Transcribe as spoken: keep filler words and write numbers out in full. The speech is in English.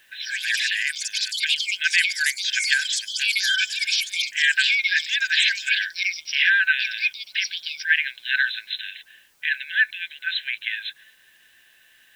Writing him letters and stuff. And the mind boggle this week is